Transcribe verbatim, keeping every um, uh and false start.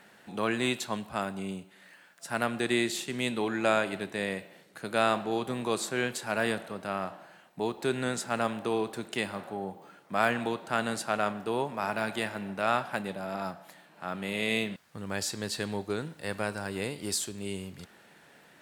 널리 전파하니 사람들이 심히 놀라 이르되 그가 모든 것을 잘하였도다. 못 듣는 사람도 듣게 하고 말 못하는 사람도 말하게 한다 하니라. 아멘. 오늘 말씀의 제목은 에바다의 예수님.